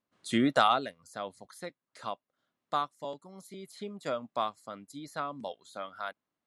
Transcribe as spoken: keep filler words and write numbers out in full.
主打零售服飾及百貨公司簽賬百分之三無上限